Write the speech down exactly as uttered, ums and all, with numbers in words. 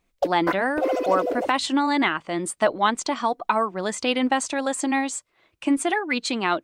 lender, or professional in Athens that wants to help our real estate investor listeners, consider reaching out